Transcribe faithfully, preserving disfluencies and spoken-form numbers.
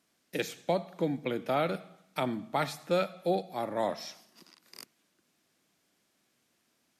Es pot completar amb pasta o arròs.